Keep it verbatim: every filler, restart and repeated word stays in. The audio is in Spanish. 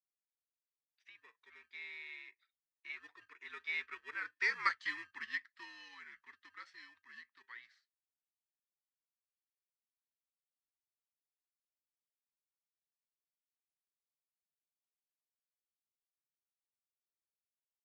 Sí, pues, como que eh, busca un pro- eh, lo que propone Arte más que un proyecto en el corto plazo es un proyecto país.